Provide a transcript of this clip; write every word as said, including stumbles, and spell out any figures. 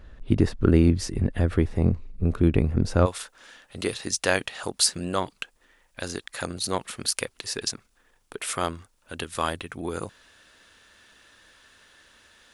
He disbelieves in everything, including himself, and yet his doubt helps him not, as it comes not from skepticism, but from a divided will.